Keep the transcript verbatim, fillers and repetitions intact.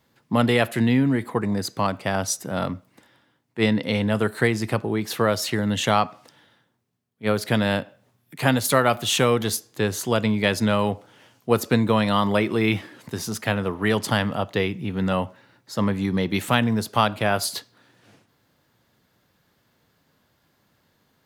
Monday afternoon, recording this podcast. Um, been another crazy couple weeks for us here in the shop. We always kind of kind of start off the show just, just letting you guys know what's been going on lately. This is kind of the real-time update, even though some of you may be finding this podcast